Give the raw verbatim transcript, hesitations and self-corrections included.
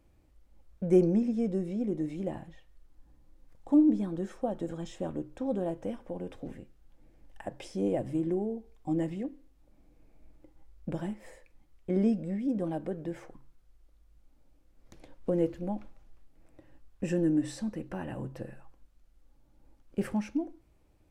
Des milliers de villes et de villages. Combien de fois devrais-je faire le tour de la Terre pour le trouver? À pied, à vélo, en avion? Bref, l'aiguille dans la botte de foin. Honnêtement, je ne me sentais pas à la hauteur. Et franchement,